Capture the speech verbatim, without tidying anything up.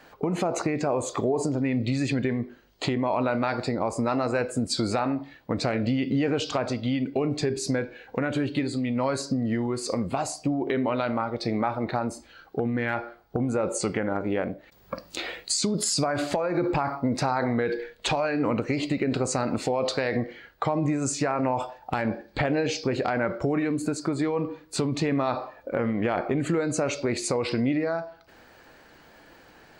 und Vertreter aus Großunternehmen, die sich mit dem Thema Online-Marketing auseinandersetzen, zusammen und teilen die ihre Strategien und Tipps mit. Und natürlich geht es um die neuesten News und was du im Online-Marketing machen kannst, um mehr Umsatz zu generieren. Zu zwei vollgepackten Tagen mit tollen und richtig interessanten Vorträgen kommt dieses Jahr noch ein Panel, sprich eine Podiumsdiskussion zum Thema ähm, ja, Influencer, sprich Social Media.